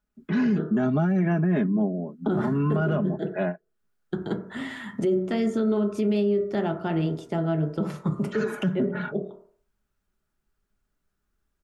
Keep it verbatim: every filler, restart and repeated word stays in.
名前がね、もうまんまだもんね。絶対その地名言ったら彼行きたがると思うんですけど。